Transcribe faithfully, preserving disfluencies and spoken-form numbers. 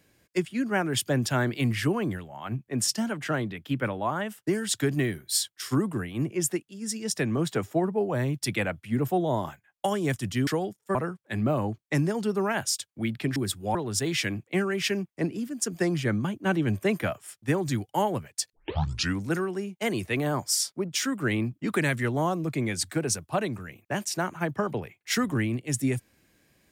If you'd rather spend time enjoying your lawn instead of trying to keep it alive, there's good news. TruGreen is the easiest and most affordable way to get a beautiful lawn. All you have to do is control, water, and mow, and they'll do the rest. Weed control is wateralization, aeration, and even some things you might not even think of. They'll do all of it. Do literally anything else. With TruGreen, you can have your lawn looking as good as a putting green. That's not hyperbole. TruGreen is the